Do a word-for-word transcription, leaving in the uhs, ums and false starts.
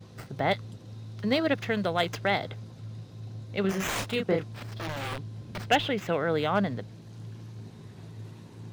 the bet, then they would have turned the lights red. It was a stupid, especially so early on in the